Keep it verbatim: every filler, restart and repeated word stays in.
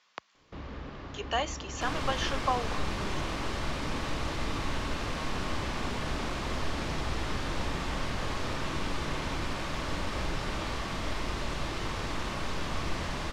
китайский самый большой паук в мире